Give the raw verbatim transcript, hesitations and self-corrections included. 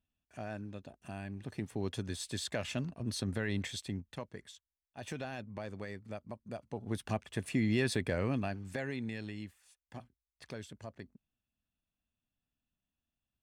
and I'm looking forward to this discussion on some very interesting topics. I should add, by the way, that that book was published a few years ago, and I'm very nearly pu- close to public